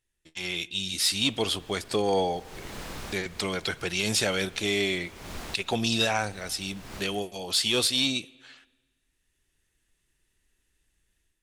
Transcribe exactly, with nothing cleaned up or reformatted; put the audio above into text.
Eh, y sí, por supuesto, dentro de tu experiencia, ver qué, qué comida así debo sí o sí